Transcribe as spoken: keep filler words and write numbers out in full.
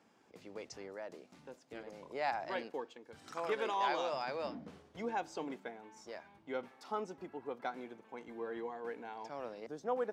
if you wait till you're ready. That's beautiful. You know what I mean? Yeah. Write fortune cookies. Totally. Give it all I will, up. I will. You have so many fans. Yeah. You have tons of people who have gotten you to the point you where you are right now. Totally. There's no way to